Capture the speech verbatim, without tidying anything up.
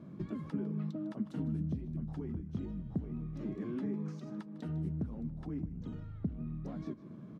Flip, I'm too legit to quit. Hitting licks, it come quick. Watch it.